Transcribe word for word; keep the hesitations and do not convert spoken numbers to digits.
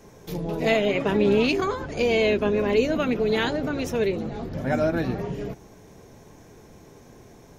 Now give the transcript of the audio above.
Eh, para mi hijo, eh, para mi marido, para mi cuñado y para mi sobrino. ¿Regalo de Reyes?